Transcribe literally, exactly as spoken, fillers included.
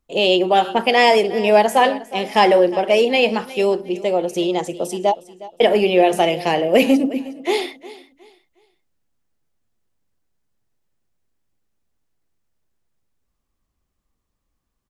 Eh, bueno, más que nada de Universal en Halloween, porque Disney es más cute, viste, golosinas y cositas, pero Universal en Halloween.